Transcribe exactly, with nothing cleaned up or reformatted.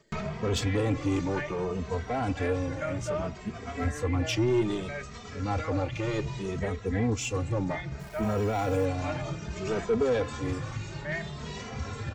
presidenti molto importanti, Enzo Mancini, Marco Marchetti, Dante Musso, insomma, fino ad arrivare a Giuseppe Berti.